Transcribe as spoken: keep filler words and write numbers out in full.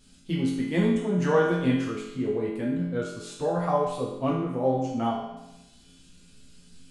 He was beginning to enjoy the interest he awakened as the storehouse of undivulged knowledge.